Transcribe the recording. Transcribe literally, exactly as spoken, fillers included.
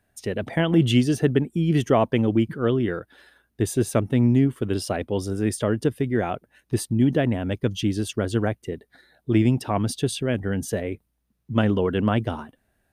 it. Apparently, Jesus had been eavesdropping a week earlier. This is something new for the disciples as they started to figure out this new dynamic of Jesus resurrected, leaving Thomas to surrender and say, "My Lord and my God."